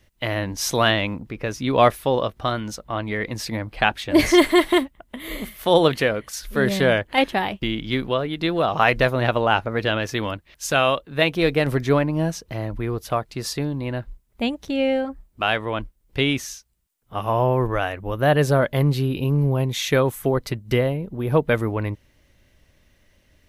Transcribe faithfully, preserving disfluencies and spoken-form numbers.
and slang, because you are full of puns on your Instagram captions. Full of jokes, for yeah, sure. I try. You, you Well, you do well. I definitely have a laugh every time I see one. So thank you again for joining us, and we will talk to you soon, Nina. Thank you. Bye, everyone. Peace. All right. Well, that is our N G Ingwen show for today. We hope everyone enjoyed.